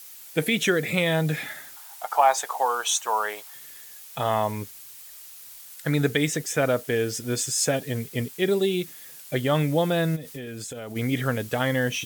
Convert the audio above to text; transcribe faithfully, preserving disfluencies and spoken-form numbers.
The feature at hand, a classic horror story. Um, I mean, the basic setup is this is set in, in Italy. A young woman is, uh, we meet her in a diner. She's